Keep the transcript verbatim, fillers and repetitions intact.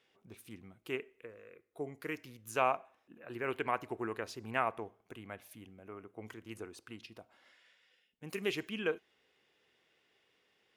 del film, che eh, concretizza a livello tematico quello che ha seminato prima il film, lo, lo concretizza, lo esplicita. Mentre invece Peele